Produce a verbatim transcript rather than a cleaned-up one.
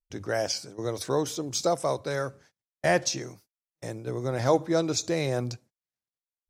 DeGrasse. We're going to throw some stuff out there at you, and we're going to help you understand